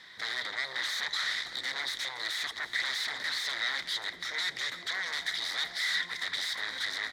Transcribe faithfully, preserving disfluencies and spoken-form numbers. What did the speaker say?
Période menaçant, il dénonce une surpopulation carcérale qui n'est plus du tout maîtrisée. L'établissement présente